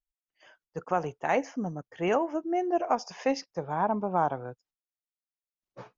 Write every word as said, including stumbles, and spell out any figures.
De kwaliteit fan de makreel wurdt minder as de fisk te waarm bewarre wurdt.